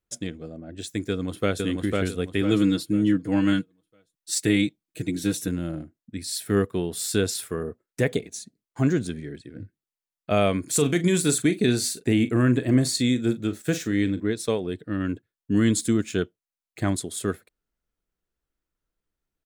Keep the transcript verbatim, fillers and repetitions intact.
with them. I just think they're the most fascinating the most creatures. Like they live in this near dormant state, can exist in a, these spherical cysts for decades, hundreds of years even. Um, so the big news this week is they earned M S C, the, the fishery in the Great Salt Lake earned Marine Stewardship Council certification.